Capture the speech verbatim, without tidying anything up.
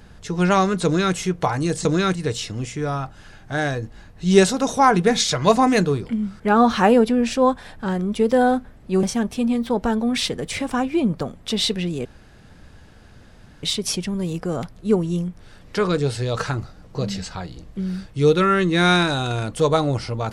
就会让我们怎么样去把捏怎么样的情绪啊，哎，耶稣的话里边什么方面都有。嗯，然后还有就是说啊、呃，你觉得有像天天坐办公室的缺乏运动，这是不是也是其中的一个诱因？这个就是要看个体差异。嗯，有的人你看、呃、坐办公室吧，